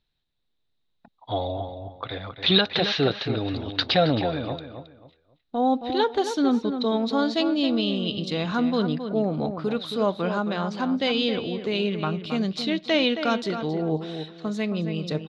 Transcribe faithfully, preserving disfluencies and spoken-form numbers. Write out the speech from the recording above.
어, 그래요. 필라테스 같은 경우는 어떻게 하는 거예요? 어, 필라테스는 보통 선생님이 이제 한 분 있고 뭐 그룹 수업을 하면 삼 대 일, 오 대 일 많게는 칠 대 일 까지도 선생님이 이제